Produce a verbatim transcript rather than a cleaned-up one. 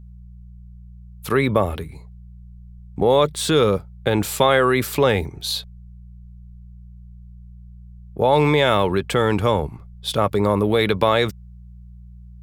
Three-body. Water and fiery flames. Wang Miao returned home, stopping on the way to buy a